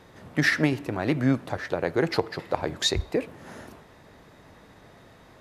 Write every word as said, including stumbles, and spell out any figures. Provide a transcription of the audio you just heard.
Düşme ihtimali büyük taşlara göre çok çok daha yüksektir.